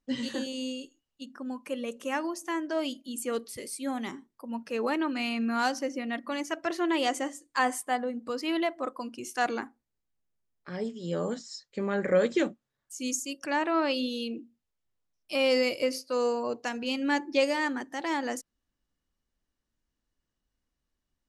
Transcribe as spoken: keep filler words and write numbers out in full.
y, y como que le queda gustando y, y se obsesiona, como que bueno, me, me voy a obsesionar con esa persona y hace as- hasta lo imposible por conquistarla. Ay, Dios, qué mal rollo. Sí, sí, claro, y eh, esto también ma- llega a matar a las